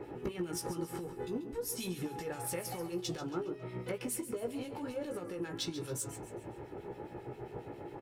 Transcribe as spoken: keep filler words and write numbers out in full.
Apenas quando for impossível ter acesso ao leite da mãe é que se deve recorrer às alternativas.